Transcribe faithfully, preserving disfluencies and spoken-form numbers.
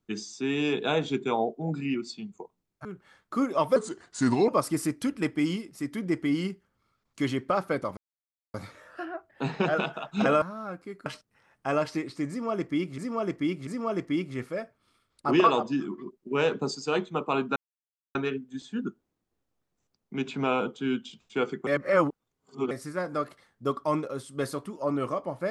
Et c'est... Ah, j'étais en Hongrie aussi une fois. Cool. Cool. En fait, c'est c'est drôle parce que c'est tous les pays, c'est tous des pays que j'ai pas fait en fait. Alors, alors- ah, ok, cool. Alors, je t'ai je t'ai dit moi les pays que j'ai dit moi les pays que j'ai dit moi les pays que j'ai fait. À Oui, alors part, dis... Ouais, parce que c'est vrai que tu m'as parlé d'Amérique du Sud, mais tu m'as tu, tu, tu as fait quoi? eh, eh, ouais, c'est ça. Donc, donc en- euh, ben, surtout en Europe en fait.